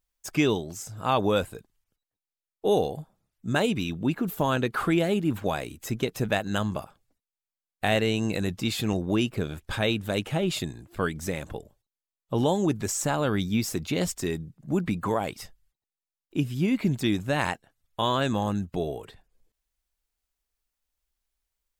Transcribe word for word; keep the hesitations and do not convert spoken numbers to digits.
skills are worth it. Or maybe we could find a creative way to get to that number. Adding an additional week of paid vacation, for example, along with the salary you suggested, would be great. If you can do that, I'm on board.